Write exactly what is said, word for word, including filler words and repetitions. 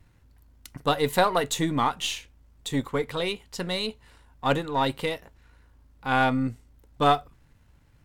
But it felt like too much, too quickly to me. I didn't like it. Um, but